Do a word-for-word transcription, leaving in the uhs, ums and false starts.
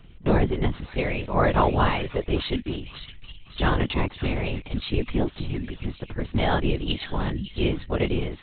nor is it necessary or at all wise that they should be. John attracts Mary, and she appeals to him because the personality of each one is what it is,